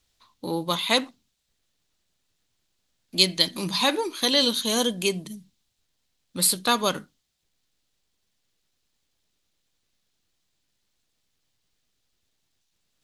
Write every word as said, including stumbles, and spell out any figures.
وبحب جدا، وبحب مخلل الخيار جدا، بس بتاع بره.